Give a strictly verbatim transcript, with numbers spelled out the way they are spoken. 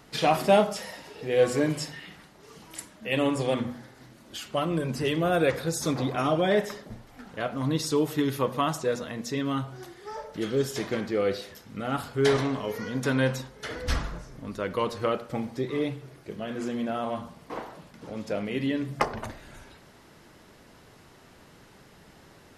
geschafft habt. Wir sind in unserem spannenden Thema, der Christ und die Arbeit. Ihr habt noch nicht so viel verpasst. Er ist ein Thema, ihr wisst, ihr könnt ihr euch nachhören auf dem Internet unter gotthört punkt de, Gemeindeseminare unter Medien.